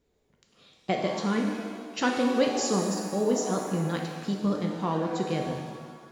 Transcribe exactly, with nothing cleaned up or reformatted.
At that time, chanting great songs always helped unite people and power together.